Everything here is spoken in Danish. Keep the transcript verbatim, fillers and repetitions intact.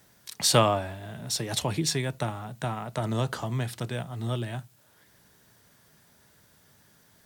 Så, så jeg tror helt sikkert, der, der, der er noget at komme efter der, og noget at lære.